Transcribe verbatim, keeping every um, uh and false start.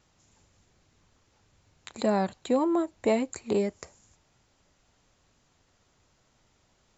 для артема пять лет